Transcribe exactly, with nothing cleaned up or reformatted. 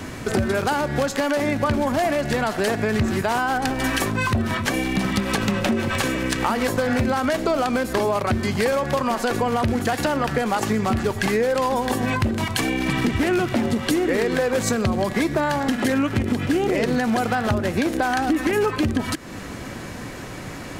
De verdad, pues que vengo, hay mujeres llenas de felicidad. Ahí está mi lamento, lamento barranquillero, por no hacer con la muchacha lo que más y más yo quiero. ¿Y qué es lo que tú quieres? Que le besen la boquita. ¿Y qué es lo que tú quieres? Que le muerdan la orejita. ¿Y qué es lo que tú quieres?